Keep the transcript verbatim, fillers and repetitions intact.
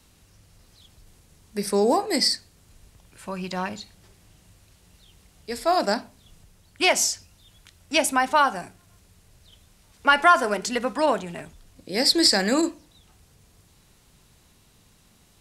Before what, miss? Before he died. Your father? Yes. Yes, my father. My brother went to live abroad, you know. Yes, miss, I know.